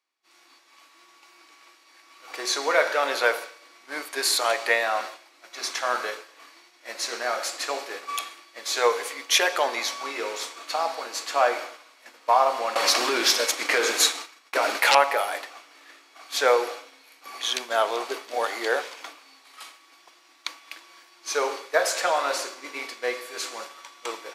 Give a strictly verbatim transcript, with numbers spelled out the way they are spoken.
Okay, so what I've done is I've moved this side down. I've just turned it, and so now it's tilted. And so if you check on these wheels, the top one is tight and the bottom one is loose. That's because it's gotten cockeyed. So zoom out a little bit more here. So that's telling us that we need to make this one a little bit